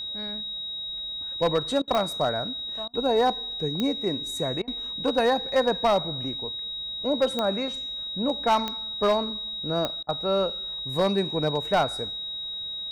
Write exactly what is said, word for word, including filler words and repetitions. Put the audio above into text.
Po për qenë transparent, do të jap të njëjtin sqarim, do të jap edhe para publikut. Unë personalisht nuk kam pronë në atë vendin ku ne po flasim.